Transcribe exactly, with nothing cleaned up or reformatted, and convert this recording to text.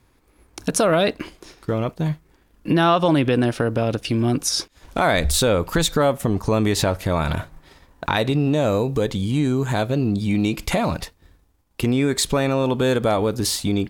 It's all right. Grown up there? No, I've only been there for about a few months. All right, so Chris Grubb from Columbia, South Carolina. I didn't know, but you have a unique talent. Can you explain a little bit about what this unique